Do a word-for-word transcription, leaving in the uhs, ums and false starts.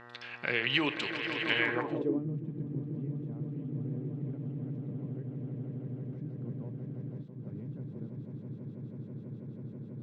YouTube.